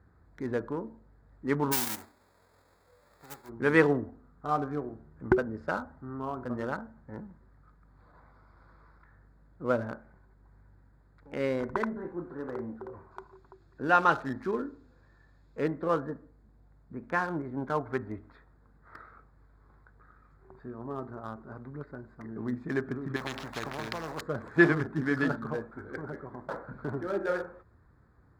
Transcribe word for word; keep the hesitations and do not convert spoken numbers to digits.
Kedako, les boulons. Le verrou. Ah, le verrou. Pas de ça. Non, pas de là. Hein? Voilà. E dentro il contrevento, la massa il ciul, e un trozo di, di carne di un tauc petit. C'est vraiment un, un double sens. Mais... Oui, c'est le petit bébé qui fait. C'est le petit bébé qui fait. D'accord.